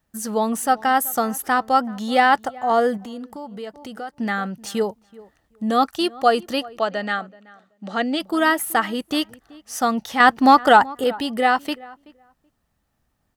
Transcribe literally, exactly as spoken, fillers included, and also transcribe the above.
राजवंशका संस्थापक गियाथ अल दिनको व्यक्तिगत नाम थियो, न कि पैतृक पदनाम, भन्ने कुरा साहित्यिक, सङ्ख्यात्मक र एपिग्राफिक